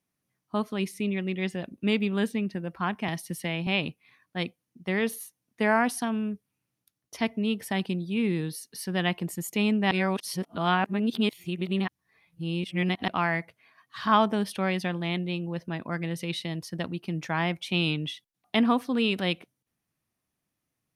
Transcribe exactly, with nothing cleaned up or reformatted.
hopefully senior leaders that may be listening to the podcast to say, hey, like there's, there are some techniques I can use so that I can sustain that arc, how those stories are landing with my organization so that we can drive change and hopefully like